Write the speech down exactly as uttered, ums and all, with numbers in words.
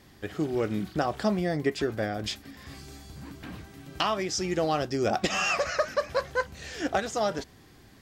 Who wouldn't? Now come here and get your badge. Obviously you don't want to do that. I just wanted to